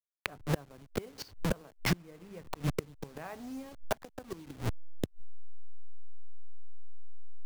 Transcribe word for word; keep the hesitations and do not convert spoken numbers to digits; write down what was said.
capdavanters de la joieria contemporània a Catalunya.